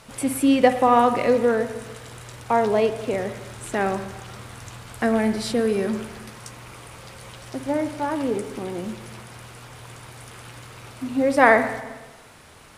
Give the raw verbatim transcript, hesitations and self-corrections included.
to see the fog over our lake here. So I wanted to show you. It's very foggy this morning. And here's our